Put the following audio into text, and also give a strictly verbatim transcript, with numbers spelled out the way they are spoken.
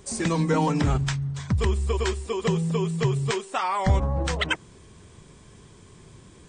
C'est number one now. So so so so so so so so sound.